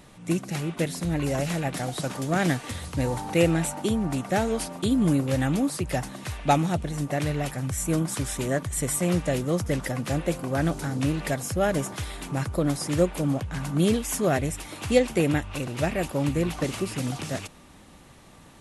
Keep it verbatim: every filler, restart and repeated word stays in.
artistas y personalidades a la causa cubana, nuevos temas, invitados y muy buena música. Vamos a presentarles la canción Suciedad sesenta y dos del cantante cubano Amílcar Suárez, más conocido como Amil Suárez, y el tema El Barracón del percusionista